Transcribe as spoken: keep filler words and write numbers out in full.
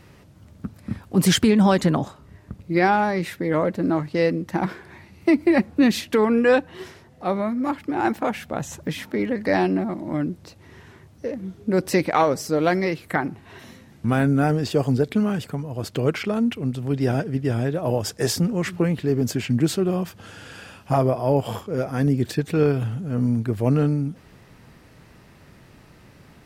Und Sie spielen heute noch? Ja, ich spiele heute noch jeden Tag eine Stunde, aber macht mir einfach Spaß. Ich spiele gerne und äh, nutze ich aus, solange ich kann. Mein Name ist Jochen Settelmar, ich komme auch aus Deutschland und wie die, wie die Heide auch aus Essen ursprünglich. Ich lebe inzwischen in Düsseldorf, habe auch äh, einige Titel ähm, gewonnen.